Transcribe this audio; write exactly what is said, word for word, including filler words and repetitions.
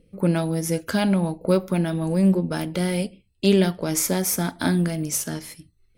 kuna uwezekano wa kuwepo na mawingu baadaye, ila kwa sasa anga ni safi.